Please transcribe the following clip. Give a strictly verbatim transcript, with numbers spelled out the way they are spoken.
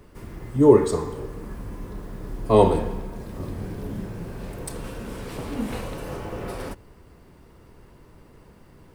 your example. Amen.